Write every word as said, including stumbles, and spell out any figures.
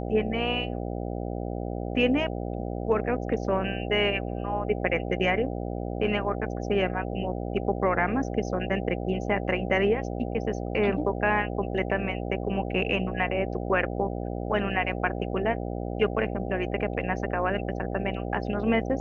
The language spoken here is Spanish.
tiene, tiene workouts que son de uno diferente diario. Tiene workouts que se llaman como tipo programas, que son de entre quince a treinta días y que se eh, enfocan completamente como que en un área de tu cuerpo o en un área en particular. Yo, por ejemplo, ahorita que apenas acabo de empezar también un- hace unos meses,